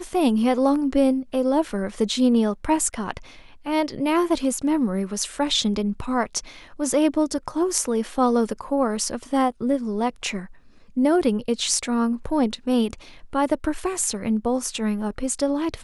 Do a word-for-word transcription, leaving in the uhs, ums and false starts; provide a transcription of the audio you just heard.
thing, he had long been a lover of the genial Prescott, and now that his memory was freshened in part, was able to closely follow the course of that little lecture, noting each strong point made by the professor in bolstering up his delightful